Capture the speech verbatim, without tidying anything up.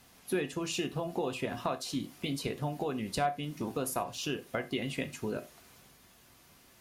最初是通过选号器并且通过女嘉宾逐个扫视而点选出的。